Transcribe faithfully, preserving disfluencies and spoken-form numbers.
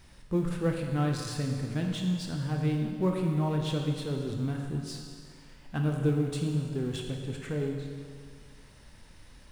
Both recognise the same conventions and have a working knowledge of each other's methods and of the routine of their respective trades.